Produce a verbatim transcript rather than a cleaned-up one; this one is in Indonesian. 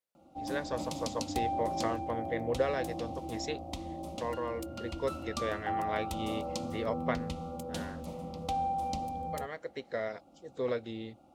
misalnya sosok-sosok si calon pemimpin muda lah gitu untuk ngisi role-role berikut gitu yang emang lagi di open. Nah, apa namanya ketika itu lagi